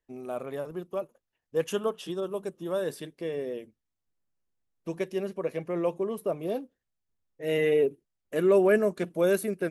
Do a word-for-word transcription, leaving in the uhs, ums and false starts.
la realidad virtual. De hecho, es lo chido, es lo que te iba a decir que tú que tienes, por ejemplo, el Oculus también, eh, es lo bueno que puedes intentar